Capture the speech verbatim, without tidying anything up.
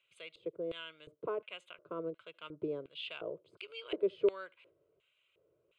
site, strictly anonymous podcast dot com, and click on Be on the Show. Just give me like a short